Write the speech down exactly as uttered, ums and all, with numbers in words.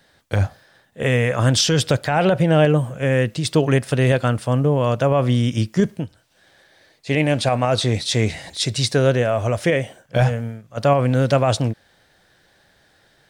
Ja. Øh, og hans søster Carla Pinarello, øh, de stod lidt for det her Gran Fondo, og der var vi i Egypten. Chilenerne tager meget til, til, til de steder der og holder ferie. Ja. Øhm, og der var vi nede, der var sådan